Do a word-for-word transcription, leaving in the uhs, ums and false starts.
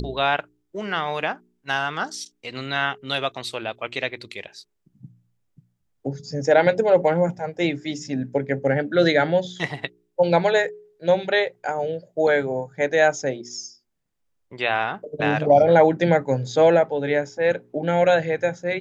jugar una hora nada más en una nueva consola, cualquiera que tú quieras? Uf, sinceramente me lo pones bastante difícil, porque por ejemplo, digamos, pongámosle nombre a un juego, G T A seis. Ya, claro. Jugar en la última consola podría ser una hora de G T A seis.